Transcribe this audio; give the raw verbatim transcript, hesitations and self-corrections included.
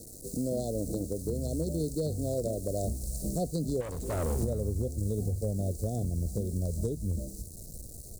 No, I don't think so, Bing. Now, maybe you guess know that, but uh, I think you ought to start it. Well, it was written a little before my time. I'm afraid it might date me.